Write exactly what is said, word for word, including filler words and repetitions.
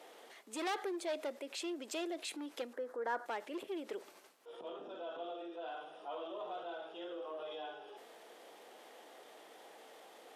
ಜಿಲ್ಲಾ ಪಂಚಾಯತ್ ಅಧ್ಯಕ್ಷೆ ವಿಜಯಲಕ್ಷ್ಮಿ ಕೆಂಪೇಗೌಡ ಪಾಟೀಲ್ ಹೇಳಿದರು.